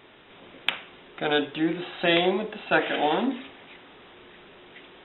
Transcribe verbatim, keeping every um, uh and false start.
Gonna do the same with the second one.